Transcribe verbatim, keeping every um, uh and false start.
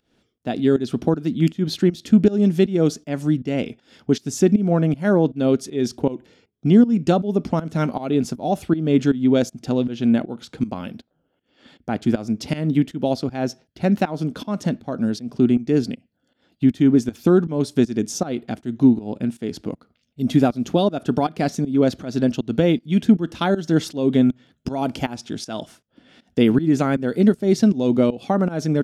That year, it is reported that YouTube streams two billion videos every day, which the Sydney Morning Herald notes is, quote, nearly double the primetime audience of all three major U S television networks combined. By two thousand ten, YouTube also has ten thousand content partners, including Disney. YouTube is the third most visited site after Google and Facebook. In two thousand twelve, after broadcasting the U S presidential debate, YouTube retires their slogan, "Broadcast Yourself." They redesigned their interface and logo, harmonizing their